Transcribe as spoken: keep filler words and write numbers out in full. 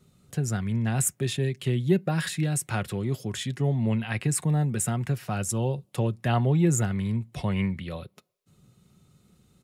زمین نصب بشه که یه بخشی از پرتوهای خورشید رو منعکس کنن به سمت فضا تا دمای زمین پایین بیاد.